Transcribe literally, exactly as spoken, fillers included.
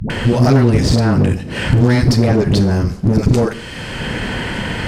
while utterly astounded, ran together to them when the port